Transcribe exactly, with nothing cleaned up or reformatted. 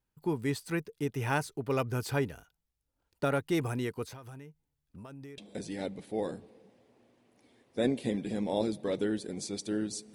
को विस्तृत इतिहास उपलब्ध छैन, तर के भनिएको छ भने मन्दिर as he had before. Then came to him all his brothers and sisters